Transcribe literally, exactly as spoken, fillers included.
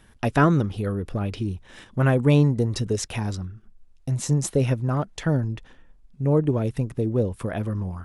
"I found them here," replied he, "when I reined into this chasm, and since they have not turned, nor do I think they will for evermore."